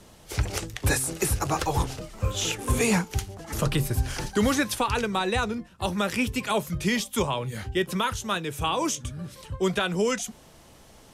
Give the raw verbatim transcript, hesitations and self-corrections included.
Das ist aber auch schwer. Vergiss es. Du musst jetzt vor allem mal lernen, auch mal richtig auf den Tisch zu hauen. Ja. Jetzt machst du mal eine Faust und dann holst